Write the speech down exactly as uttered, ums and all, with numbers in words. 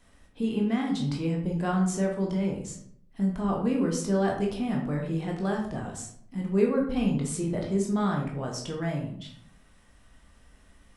He imagined he had been gone several days, and thought we were still at the camp where he had left us, and we were pained to see that his mind was deranged.